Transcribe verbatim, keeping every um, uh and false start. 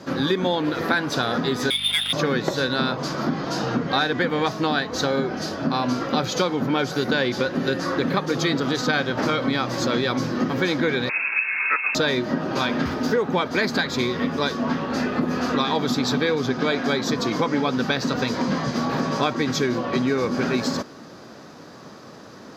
Limon Fanta is a choice, and uh, I had a bit of a rough night, so um, I've struggled for most of the day, but the, the couple of gins I've just had have perked me up, so yeah, I'm, I'm feeling good in it. Say, like, I feel quite blessed actually, like, like obviously Seville's a great, great city, probably one of the best I think I've been to in Europe at least.